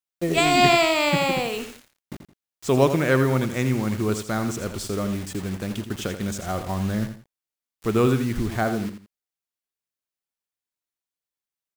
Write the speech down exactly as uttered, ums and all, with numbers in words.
Yay! So welcome to everyone and anyone who has found this episode on YouTube, and thank you for checking us out on there. For those of you who haven't